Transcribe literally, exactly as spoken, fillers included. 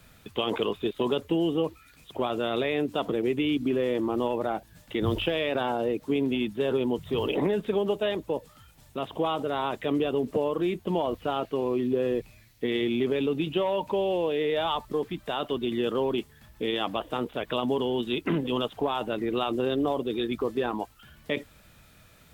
detto anche lo stesso Gattuso, squadra lenta, prevedibile, manovra che non c'era e quindi zero emozioni. Nel secondo tempo la squadra ha cambiato un po' il ritmo, ha alzato il, eh, il livello di gioco e ha approfittato degli errori eh, abbastanza clamorosi di una squadra, l'Irlanda del Nord, che ricordiamo è